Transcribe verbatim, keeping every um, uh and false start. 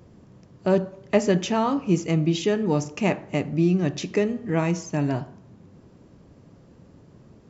a as a child his ambition was capped at being a chicken rice seller